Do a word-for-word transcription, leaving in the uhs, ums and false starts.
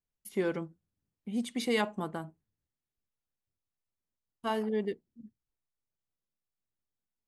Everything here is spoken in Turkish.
istiyorum. Hiçbir şey yapmadan. Sadece öyle